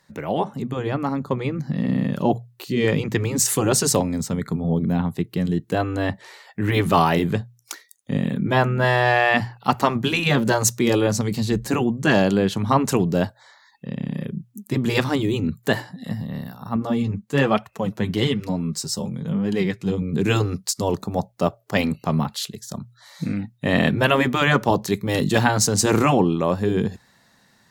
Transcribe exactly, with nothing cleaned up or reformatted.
bra i början när han kom in. Och inte minst förra säsongen som vi kommer ihåg när han fick en liten revive. Men att han blev den spelaren som vi kanske trodde, eller som han trodde, det blev han ju inte. Han har ju inte varit point per game någon säsong. Han har legat lugn runt noll komma åtta poäng per match liksom. Mm. Men om vi börjar, Patrik, med Johanssons roll och hur,